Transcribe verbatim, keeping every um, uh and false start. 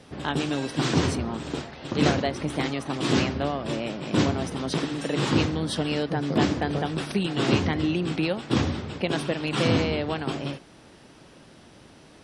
A mí me gusta muchísimo. Y la verdad es que este año estamos viendo, eh, bueno, estamos recibiendo un sonido tan, tan, tan, tan fino y tan limpio que nos permite, bueno... Eh,